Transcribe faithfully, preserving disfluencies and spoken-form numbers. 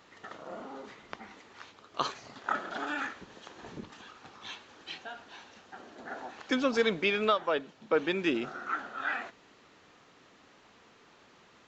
Dim Sum's getting beaten up by by Bindi.